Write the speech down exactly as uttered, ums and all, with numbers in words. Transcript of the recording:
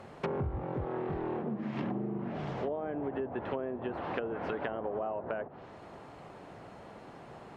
One, we did the twins just because it's a kind of a wow effect.